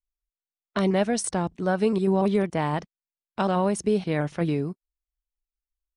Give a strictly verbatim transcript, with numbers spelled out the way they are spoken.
I never stopped loving you or your dad. I'll always be here for you.